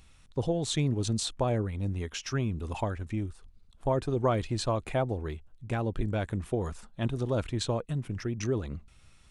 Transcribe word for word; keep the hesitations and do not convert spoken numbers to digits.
The whole scene was inspiring in the extreme to the heart of youth. Far to the right he saw cavalry galloping back and forth, and to the left he saw infantry drilling.